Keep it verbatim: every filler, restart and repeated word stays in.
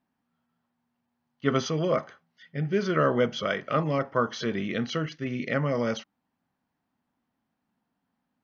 Give us a look and visit our website, Unlock Park City, and search the M L S